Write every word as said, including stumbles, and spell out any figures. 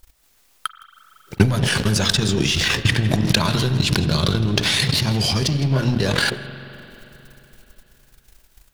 Man, man sagt ja so, ich, ich bin gut da drin, ich bin da drin und ich habe heute jemanden, der